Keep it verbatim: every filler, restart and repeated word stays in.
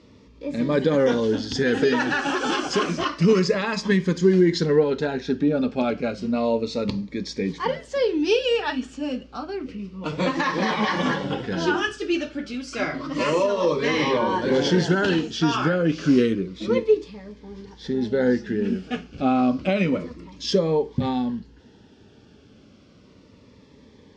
And my daughter always is happy. So, who has asked me for three weeks in a row to actually be on the podcast, and now all of a sudden gets stage fright. I didn't say me. I said other people. Okay. She wants to be the producer. That's oh, the there you go. Yeah, she's very, she's very creative. She, it would be terrible. In that she's place. very creative. Um, anyway, okay. so. Um,